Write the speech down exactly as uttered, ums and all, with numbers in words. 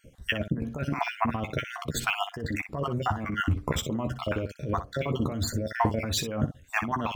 Ja nyt tässä maailman aikana on tietenkin paljon vähemmän, koska matkailijat ovat kauden kanssa erilaisia ja monella